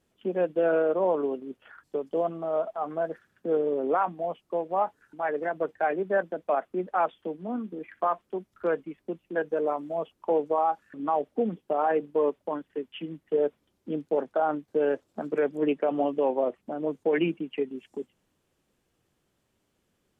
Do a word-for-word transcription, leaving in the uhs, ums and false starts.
Ține de roluri. Dodon a mers la Moscova mai degrabă ca lider de partid, asumându-și faptul că discuțiile de la Moscova n-au cum să aibă consecințe importante pentru Republica Moldova, mai mult politice discuții.